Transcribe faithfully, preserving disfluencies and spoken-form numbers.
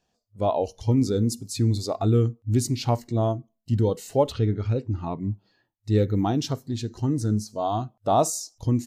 war auch Konsens, beziehungsweise alle Wissenschaftler, die dort Vorträge gehalten haben, der gemeinschaftliche Konsens war, dass